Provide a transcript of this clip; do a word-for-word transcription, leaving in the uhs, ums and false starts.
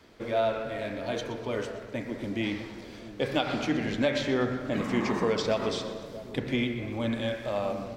We got, and the high school players think we can be, if not contributors next year, in the future for us to help us compete and win uh,